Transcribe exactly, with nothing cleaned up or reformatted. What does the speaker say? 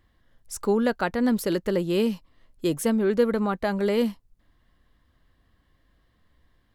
ஸ்கூல்ல கட்டணம் செலுத்தலையே, எக்ஸாம் எழுத விட மாட்டாங்களே.